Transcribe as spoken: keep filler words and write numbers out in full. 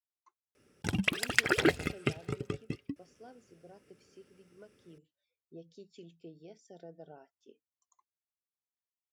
Послав зібрати всіх відьмаків, які тільки є серед раті.